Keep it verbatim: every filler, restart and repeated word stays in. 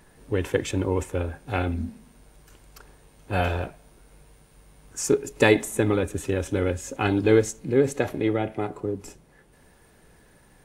weird fiction author, um, uh, so dates similar to C S Lewis, and Lewis Lewis definitely read backwards.